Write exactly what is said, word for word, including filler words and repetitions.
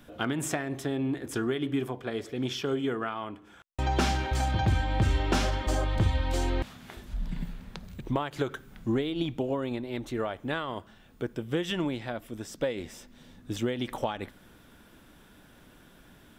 I'm in Sandton. It's a really beautiful place. Let me show you around. It might look really boring and empty right now, but the vision we have for the space is really quite